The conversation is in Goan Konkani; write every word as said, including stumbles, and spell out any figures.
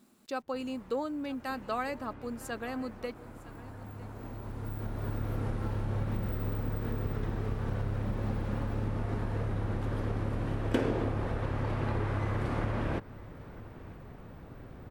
च्या पयलीं दोन मिनटां दोळे धांपून सगळे मुद्दे